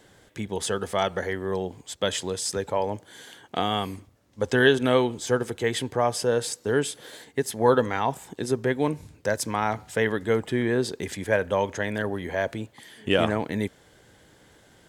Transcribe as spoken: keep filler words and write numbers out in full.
people, certified behavioral specialists, they call them. Um, but there is no certification process. There's, it's word of mouth is a big one. That's my favorite go-to is if you've had a dog train there, were you happy? Yeah. You know, and if